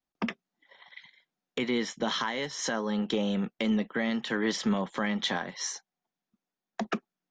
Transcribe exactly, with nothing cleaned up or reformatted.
It is the highest selling game in the Gran Turismo franchise.